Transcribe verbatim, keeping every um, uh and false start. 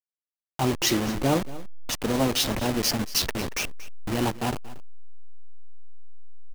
A l'occidental es troba el Serrall de Sants Creus i a la part